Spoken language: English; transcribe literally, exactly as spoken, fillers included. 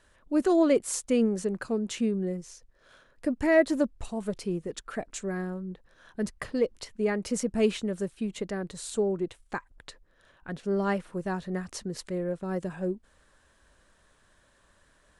with all its stings and contumelies, compared to the poverty that crept round and clipped the anticipation of the future down to sordid fact and life without an atmosphere of either hope.